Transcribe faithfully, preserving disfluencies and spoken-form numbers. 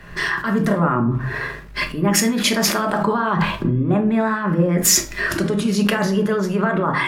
A vytrvám. Jinak se mi včera stala taková nemilá věc. To totiž říká ředitel z divadla.